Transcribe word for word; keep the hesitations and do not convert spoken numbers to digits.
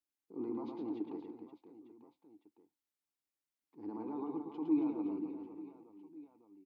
Eu leio bastante até. Ainda mais agora que eu sou obrigado a ler.